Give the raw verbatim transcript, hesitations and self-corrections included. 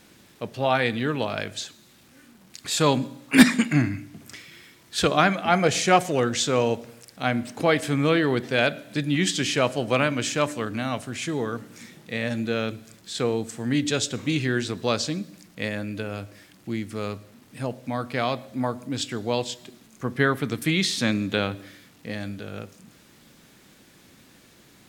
apply in your lives. So, so I'm I'm a shuffler, so I'm quite familiar with that. Didn't used to shuffle, but I'm a shuffler now for sure. And uh, so for me, just to be here is a blessing. And uh, we've uh, helped Mark out, Mark, Mister Welch, prepare for the feast, and uh, and uh,